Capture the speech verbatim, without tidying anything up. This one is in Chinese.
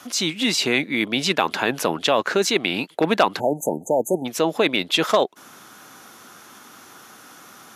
继日前与民进党团总召柯建铭、国民党团总召曾明宗会面之后，